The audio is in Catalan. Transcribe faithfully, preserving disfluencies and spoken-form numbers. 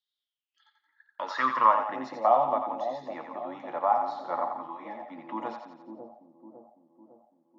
El seu treball principal va consistir a produir gravats que reproduïen pintures.